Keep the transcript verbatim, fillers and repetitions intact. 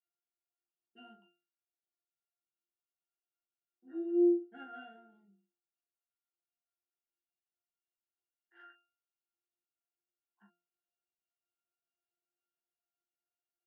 うん。うーん、うんうんうんうん。あ。